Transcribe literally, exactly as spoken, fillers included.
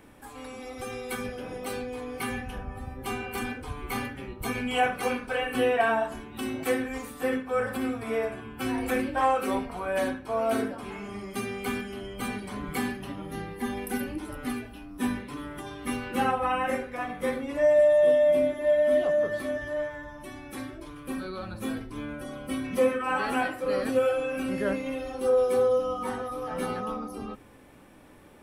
Un día comprenderás que lo hice por tu bien, que todo fue por ti. La barca que miré te van a cruzar.